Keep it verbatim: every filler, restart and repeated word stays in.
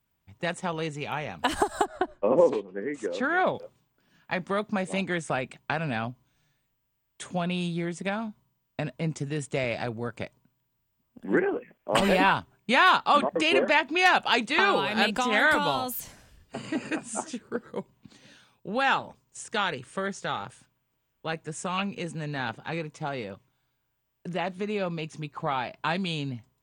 That's how lazy I am. Oh, there you go. It's true. I broke my wow. fingers like, I don't know, twenty years ago. And, and to this day, I work it. Really? Oh, oh yeah. Yeah. Oh, Dana, back me up. I do. Oh, I I'm terrible. It's true. Well, Scotty, first off, like the song isn't enough. I got to tell you, that video makes me cry. I mean,